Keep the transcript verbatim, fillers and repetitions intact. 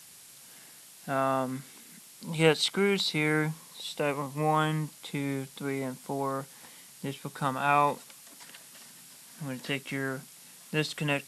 Um, you got screws here. Start with one, two, three, and four. This will come out. I'm going to take your this connector